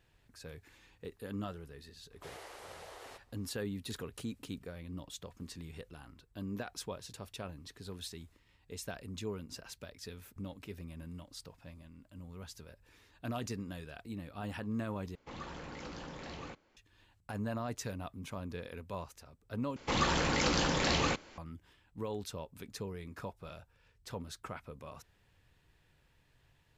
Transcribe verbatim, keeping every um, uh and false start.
So it, uh, neither of those is a great. And so you've just got to keep keep going and not stop until you hit land. And that's why it's a tough challenge, because obviously it's that endurance aspect of not giving in and not stopping and, and all the rest of it. And I didn't know that. You know, I had no idea. And then I turn up and try and do it in a bathtub. And not on roll top, Victorian copper, Thomas Crapper bath.